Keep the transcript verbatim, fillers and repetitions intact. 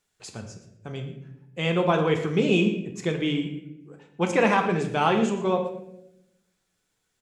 expensive. I mean, and oh, by the way, for me, it's going to be, what's going to happen is values will go up